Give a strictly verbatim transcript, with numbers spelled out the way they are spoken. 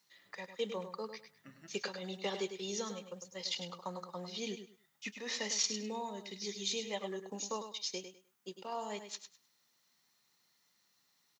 Donc après, Bangkok, Mmh c'est quand même hyper dépaysant, mais comme ça reste une grande, grande ville, tu peux facilement euh, te diriger vers le confort, tu sais, et pas être